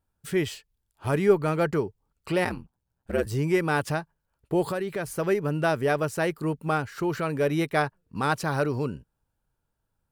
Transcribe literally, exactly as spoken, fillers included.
फिस, हरियो गँगटो, क्ल्याम र झिँगे माछा पोखरीका सबैभन्दा व्यावसायिक रूपमा शोषण गरिएका माछाहरू हुन्।